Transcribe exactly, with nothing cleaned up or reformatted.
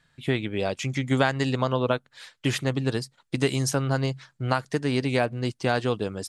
köy gibi ya. Çünkü güvenli liman olarak düşünebiliriz. Bir de insanın hani nakde de yeri geldiğinde ihtiyacı oluyor mesela.